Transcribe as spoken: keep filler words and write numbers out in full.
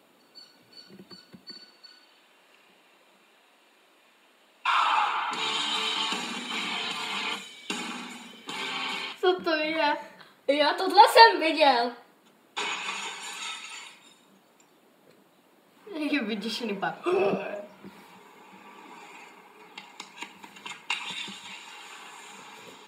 Co to je? Já tohle jsem viděl. Jak je vyděšený pak.